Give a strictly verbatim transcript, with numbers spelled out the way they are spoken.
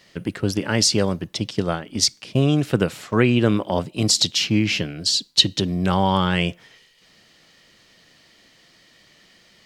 because the A C L in particular is keen for the freedom of institutions to deny